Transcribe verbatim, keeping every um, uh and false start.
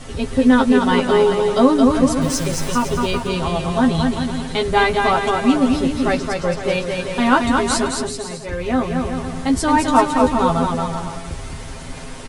It could not be my own, own Christmas if Papa gave me all the money, and I thought, really keep Christ's birthday, I ought to do something of my very own. And so I talked with Mama.